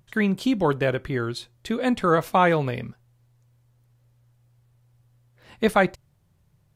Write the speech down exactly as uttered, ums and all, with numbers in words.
screen keyboard that appears to enter a file name. If I